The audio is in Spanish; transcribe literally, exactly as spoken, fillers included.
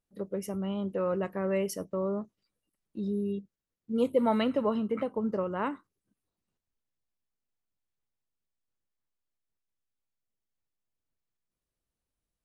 nuestro pensamiento, la cabeza, todo. Y en este momento vos intentas controlar.